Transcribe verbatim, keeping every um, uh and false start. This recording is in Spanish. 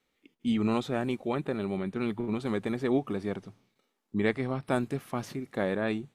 y uno no se da ni cuenta en el momento en el que uno se mete en ese bucle, ¿cierto? Mira que es bastante fácil caer ahí